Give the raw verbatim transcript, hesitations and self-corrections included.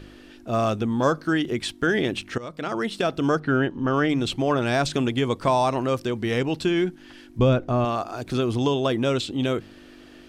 Uh, the Mercury Experience truck. And I reached out to Mercury Marine this morning and asked them to give a call. I don't know if they'll be able to, but because uh, it was a little late notice, you know,